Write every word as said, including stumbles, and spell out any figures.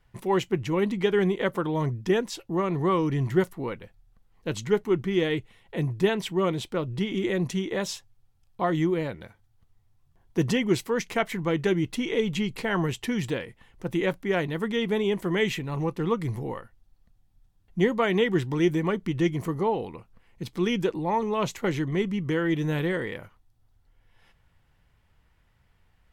enforcement joined together in the effort along Dents Run Road in Driftwood. That's Driftwood, P A, and Dents Run is spelled D E N T S R U N. The dig was first captured by W T A G cameras Tuesday, but the F B I never gave any information on what they're looking for. Nearby neighbors believe they might be digging for gold. It's believed that long-lost treasure may be buried in that area.